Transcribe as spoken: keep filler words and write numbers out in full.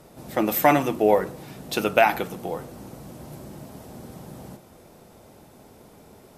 from the front of the board to the back of the board.